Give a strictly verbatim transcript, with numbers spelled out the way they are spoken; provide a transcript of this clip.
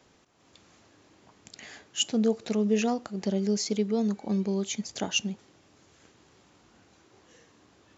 что доктор убежал когда родился ребенок он был очень страшный